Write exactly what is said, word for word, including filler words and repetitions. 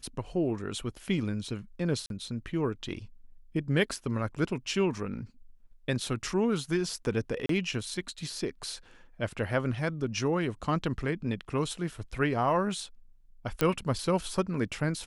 its beholders with feelings of innocence and purity. It makes them like little children. And so true is this that at the age of sixty-six, after having had the joy of contemplating it closely for three hours, I felt myself suddenly transformed